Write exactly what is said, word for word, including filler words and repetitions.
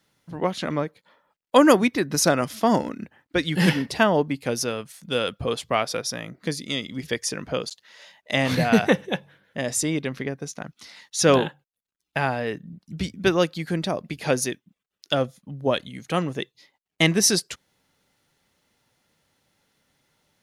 we're watching. I'm like, oh no, we did this on a phone, but you couldn't tell because of the post processing because you know, we fixed it in post. And uh, uh, see, you didn't forget this time. So, uh, be, but like you couldn't tell because it of what you've done with it. And this is. T-